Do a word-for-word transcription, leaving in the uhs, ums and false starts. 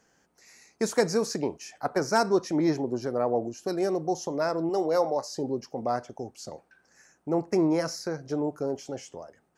Isso quer dizer o seguinte: apesar do otimismo do general Augusto Heleno, Bolsonaro não é o maior símbolo de combate à corrupção. Não tem essa de nunca antes na história.